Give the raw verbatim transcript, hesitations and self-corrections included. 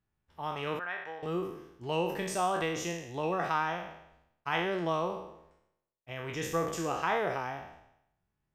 on the overnight bull move, low consolidation, lower high, higher low, and we just broke to a higher high.